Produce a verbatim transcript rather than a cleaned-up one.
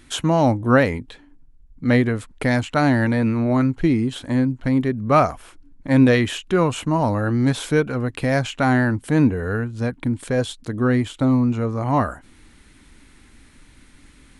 small grate made of cast iron in one piece and painted buff, and a still smaller misfit of a cast iron fender that confessed the gray stones of the hearth.